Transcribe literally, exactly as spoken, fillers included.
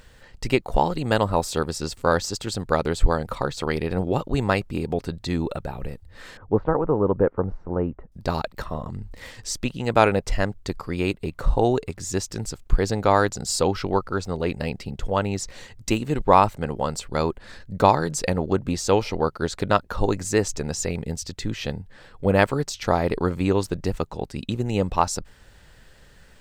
to get quality mental health services for our sisters and brothers who are incarcerated and what we might be able to do about it. We'll start with a little bit from Slate dot com, speaking about an attempt to create a coexistence of prison guards and social workers in the late nineteen twenties. David Rothman once wrote, "Guards and would-be social workers could not coexist in the same institution. Whenever it's tried, it reveals the difficulty, even the impossibility."